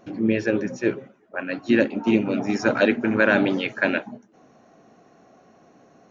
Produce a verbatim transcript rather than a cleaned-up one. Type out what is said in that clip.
meza ndetse banagira indirimbo nziza ariko ntibaramenyekana.